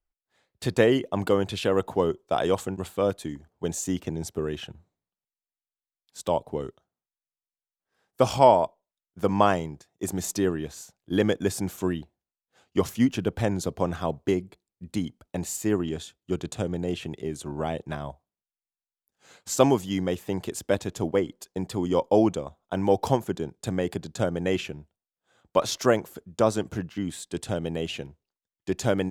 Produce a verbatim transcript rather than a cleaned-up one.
Today, I'm going to share a quote that I often refer to when seeking inspiration. Start quote. The heart, the mind, is mysterious, limitless and free. Your future depends upon how big, deep, and serious your determination is right now. Some of you may think it's better to wait until you're older and more confident to make a determination. But strength doesn't produce determination. Determination